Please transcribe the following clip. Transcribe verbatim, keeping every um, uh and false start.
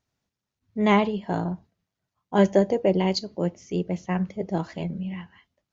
نریها. آزاده به لج قدسی به سمت داخل میرود